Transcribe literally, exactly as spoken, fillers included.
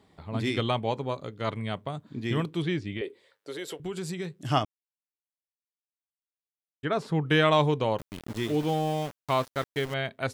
ਹਾਲਾਂਕਿ ਗੱਲਾਂ ਬਹੁਤ ਕਰਨੀਆਂ ਆਪਾਂ। ਹੁਣ ਤੁਸੀਂ ਸੀਗੇ, ਤੁਸੀਂ ਸੁੱਪੂ 'ਚ ਸੀਗੇ। ਹਾਂ, ਜਿਹੜਾ ਸੋਡੇ ਵਾਲਾ ਉਹ ਦੌਰ ਸੀ, ਉਦੋਂ ਖਾਸ ਕਰਕੇ ਮੈਂ ਇਸ